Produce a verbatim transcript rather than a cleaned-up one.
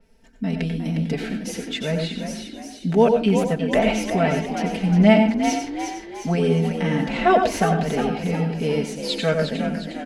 maybe in different situations. What is the best way to connect with and help somebody who is struggling?